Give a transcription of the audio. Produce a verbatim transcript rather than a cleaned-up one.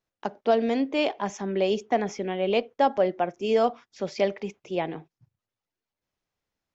Actualmente asambleísta nacional electa por el Partido Social Cristiano.